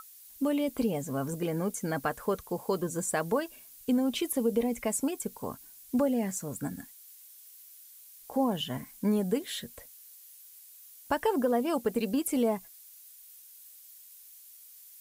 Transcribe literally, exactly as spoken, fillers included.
Более трезво взглянуть на подход к уходу за собой и научиться выбирать косметику более осознанно. Кожа не дышит. Пока в голове у потребителя